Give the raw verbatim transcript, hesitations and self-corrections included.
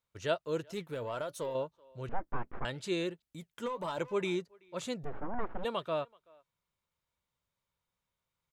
म्हज्या अर्थीक वेव्हाराचो म्हज्या पांठांचेर इतलो भार पडीत अशें दिसूंक नाशिल्लें म्हाका.